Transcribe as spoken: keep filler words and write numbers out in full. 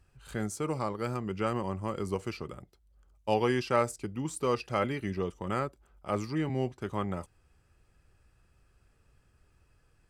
خنسر و حلقه هم به جمع آنها اضافه شدند. آقای شصت که دوست داشت تعلیق ایجاد کند از روی مبل تکان نخورد.